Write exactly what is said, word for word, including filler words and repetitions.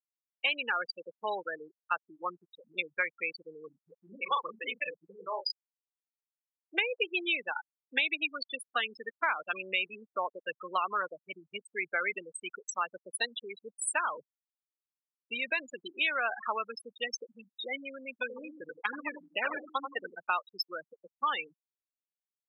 Any narrative at all, really, as he wanted to. He was very creative in the way he Maybe he knew that. Maybe he was just playing to the crowd. I mean, maybe he thought that the glamour of a hidden history buried in the secret site of the centuries would sell. The events of the era, however, suggest that he genuinely believed in it and was very confident about his work at the time.